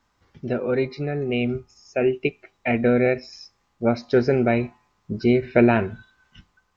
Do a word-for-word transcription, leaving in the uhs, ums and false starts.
The original name "Celtic Adorers" was chosen by J. Phelan.